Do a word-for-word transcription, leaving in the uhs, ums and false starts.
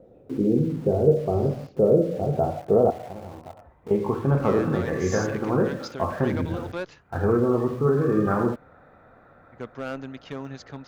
তিন চার পাঁচ ছয় সাত আট তোরা রাখতে এই কোশ্চেনের সলিউশন এটা এটা হচ্ছে তোমাদের অপশন বি। আশা করি তোমরা বুঝতে পেরেছো। যদি না বুঝতে Brandon McKeown has come